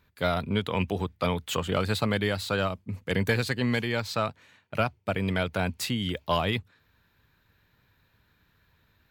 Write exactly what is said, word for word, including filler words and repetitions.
nyt on puhuttanut sosiaalisessa mediassa ja perinteisessäkin mediassa räppäri nimeltään T I